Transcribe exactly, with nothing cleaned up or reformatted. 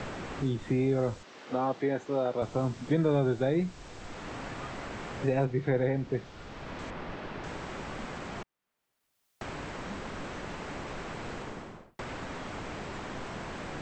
Y sí, bro. No, tienes toda la razón. Viéndolo desde ahí, ya es diferente.